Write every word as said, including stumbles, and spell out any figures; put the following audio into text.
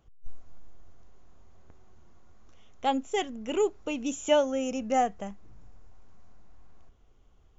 концерт группы веселые ребята